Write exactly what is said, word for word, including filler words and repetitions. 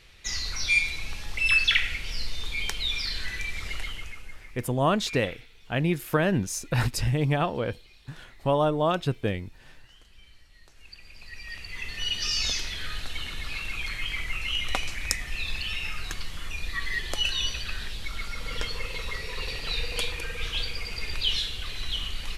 It's a launch day. I need friends to hang out with while I launch a thing.